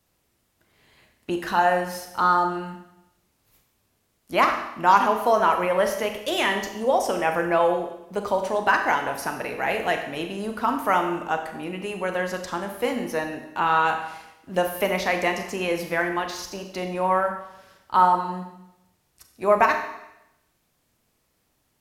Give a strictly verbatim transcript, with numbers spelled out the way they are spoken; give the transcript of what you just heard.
Because, um, yeah, not helpful, not realistic, and you also never know the cultural background of somebody, right? Like maybe you come from a community where there's a ton of Finns and uh, the Finnish identity is very much steeped in your, um, your back,